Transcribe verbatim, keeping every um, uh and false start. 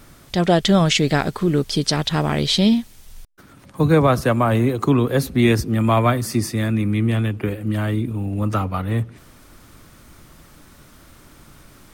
ဒေါက်တာထွန်းအောင်ရွှေကအခုလိုဖြေကြားထားပါရရှင်ဟုတ်ကဲ့ပါဆရာမကြီးအခုလို S B S မြန်မာပိုင်းအစီအစဉ်အနေနဲ့မေးမြန်းတဲ့အတွက်အများကြီးဝန်တာပါတယ်